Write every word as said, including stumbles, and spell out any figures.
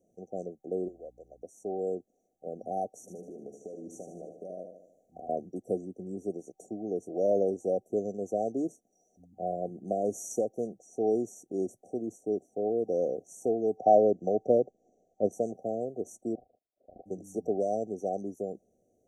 some kind of bladed weapon, like a sword or an axe, maybe a machete, something like that, um, because you can use it as a tool as well as uh, killing the zombies. Um, my second choice is pretty straightforward, a solar-powered moped of some kind, a scooter that can zip around. The zombies don't